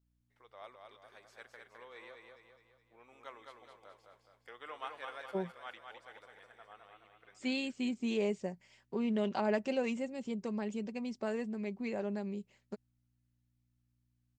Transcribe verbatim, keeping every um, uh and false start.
explotaban los flotes ahí cerca, que no lo veía, uno nunca lo hizo como tal. Creo que lo más era la Uf. mariposa que la tenías en la mano ahí prendida. Sí, sí, sí, esa. Uy, no, ahora que lo dices me siento mal, siento que mis padres no me cuidaron a mí.